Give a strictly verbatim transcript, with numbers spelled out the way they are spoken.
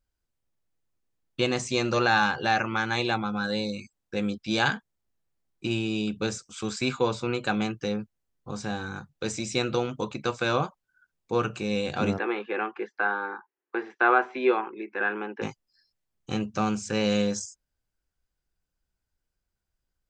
Viene siendo la, la hermana y la mamá de, de mi tía y pues sus hijos únicamente. O sea, pues sí siento un poquito feo porque ahorita me dijeron que está, pues está vacío, literalmente. Entonces,